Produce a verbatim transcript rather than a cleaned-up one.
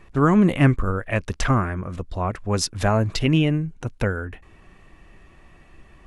The Roman emperor at the time of the plot was Valentinian the Third.